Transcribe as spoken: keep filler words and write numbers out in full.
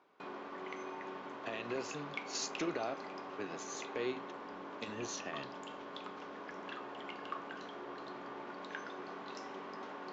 Anderson stood up with a spade in his hand.